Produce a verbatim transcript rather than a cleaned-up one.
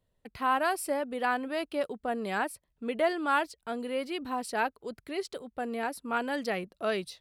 अठारह सए बिरानबे के उपन्यास मिडेलमार्च अंग्रेजी भाषाक उत्कृष्ट उपन्यास मानल जाइत अछि।